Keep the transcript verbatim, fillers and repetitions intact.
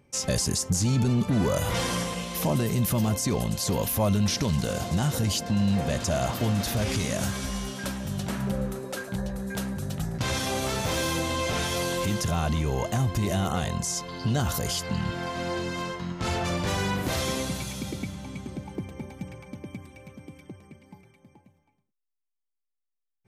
Es ist sieben Uhr. Volle Information zur vollen Stunde. Nachrichten, Wetter und Verkehr. Hitradio R P R eins. Nachrichten.